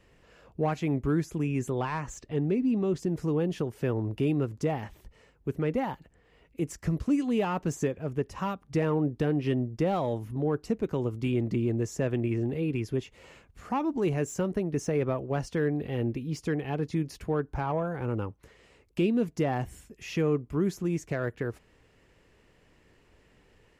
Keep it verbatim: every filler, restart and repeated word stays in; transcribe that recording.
watching Bruce Lee's last and maybe most influential film, Game of Death, with my dad. It's completely opposite of the top-down dungeon delve more typical of D and D in the seventies and eighties, which probably has something to say about Western and Eastern attitudes toward power. I don't know. Game of Death showed Bruce Lee's character